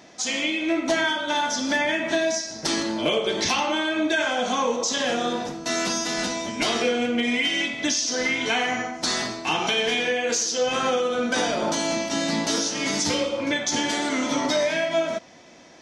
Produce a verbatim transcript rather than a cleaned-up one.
Seen the bright lights of Memphis, of the Commandant Hotel, and underneath the street lamp I met a Southern belle. She took me to